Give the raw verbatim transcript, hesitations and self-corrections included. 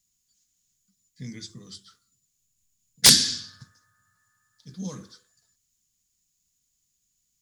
Fingers crossed. It worked.